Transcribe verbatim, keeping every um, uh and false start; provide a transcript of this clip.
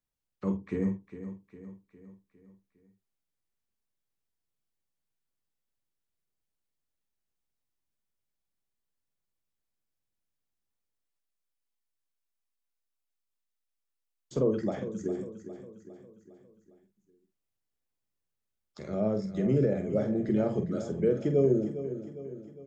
اوكي اوكي اوكي اوكي اوكي اوكي. يسرى ويطلع حته زي دي. اه جميله، يعني الواحد ممكن ياخد ناس البيت كده